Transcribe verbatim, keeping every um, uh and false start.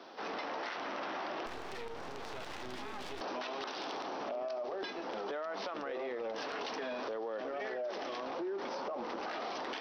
Uh, where's this? There are some right here. There were.